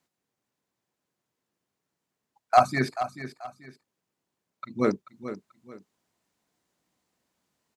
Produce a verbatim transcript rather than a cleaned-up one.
Así es, así es, así es. Igual, igual, igual.